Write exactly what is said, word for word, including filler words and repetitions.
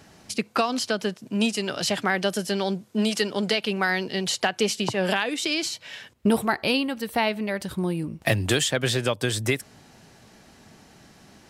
De kans dat het niet een, zeg maar, dat het een on, niet een ontdekking, maar een, een statistische ruis is. Nog maar één op de vijfendertig miljoen. En dus hebben ze dat dus dit